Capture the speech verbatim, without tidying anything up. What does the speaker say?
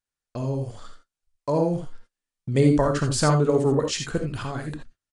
Oh, oh, May Bartram sounded over what she couldn't hide.